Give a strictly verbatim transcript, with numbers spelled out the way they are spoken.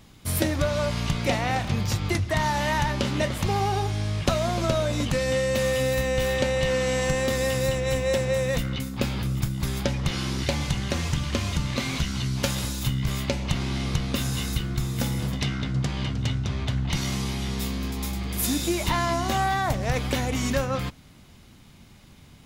背を感じてた夏の思い出月明かりの